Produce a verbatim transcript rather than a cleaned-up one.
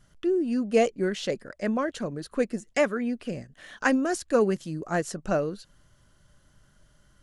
Do you get your shaker and march home as quick as ever you can. I must go with you, I suppose."